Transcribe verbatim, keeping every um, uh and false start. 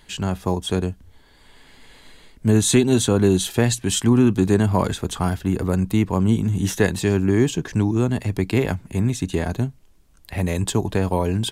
Krishna fortsatte: med sindet således fast besluttet blev denne højst fortræffelige Avandi Brahmin i stand til at løse knuderne af begær inde i sit hjerte. Han antog da rollen